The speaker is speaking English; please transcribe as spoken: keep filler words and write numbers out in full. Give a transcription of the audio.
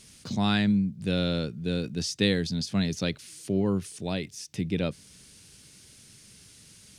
climb the the the stairs, and it's funny. It's like four flights to get up